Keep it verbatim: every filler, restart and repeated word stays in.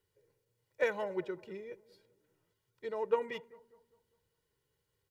At home with your kids. You know, don't be